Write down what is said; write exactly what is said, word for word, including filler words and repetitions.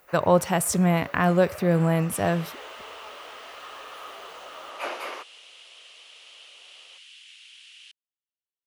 The Old Testament, I look through a lens of